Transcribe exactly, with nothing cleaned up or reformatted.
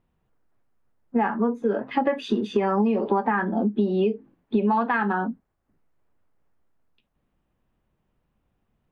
两个字，它的体型有多大呢？比比猫大吗？